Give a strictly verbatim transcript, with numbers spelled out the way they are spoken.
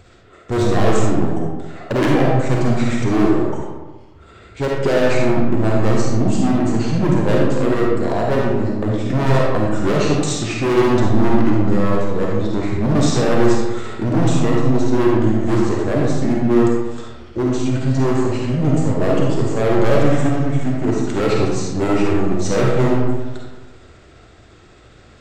Personalführung, aber eben auch strategische Steuerung. Ich habe da schon in meinem ganzen Berufsleben in verschiedenen Verwaltungsfeldern gearbeitet und eigentlich immer an Querschnittsstellen, sowohl in der Verwaltung des Deutschen Bundestages, im Bundesfinanzministerium und in größter Landesebene. Und durch diese verschiedenen Verwaltungserfahrungen, dadurch finde ich mich als Querschnittsmanager bezeichnen.